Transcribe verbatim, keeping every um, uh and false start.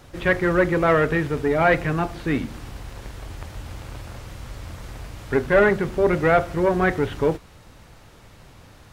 Check irregularities that the eye cannot see. Preparing to photograph through a microscope,